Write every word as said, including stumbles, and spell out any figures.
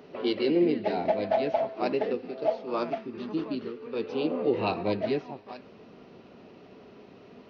Querendo me dar, vadia safada, então fica suave que o devido. Pode empurrar, vadia safada.